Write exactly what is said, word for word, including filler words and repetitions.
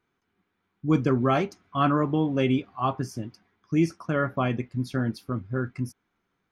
Would the Right Honourable Lady opposite please clarify the concerns from her constituents?